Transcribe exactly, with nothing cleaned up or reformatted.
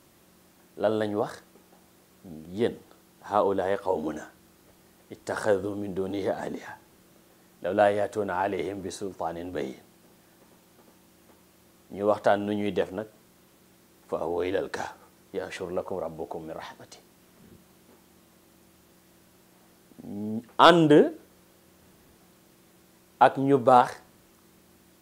lan lañ wax yéen haulaai qawmuna ittaxadu min dunihi aliha lawlaa yaatuuna alayhim bi sultaanin bayyin ñu waxtaan nu ñuy def nag fa awu ilal kahf yanshur lakum rabbukum min rahmati ànd ak ñu baax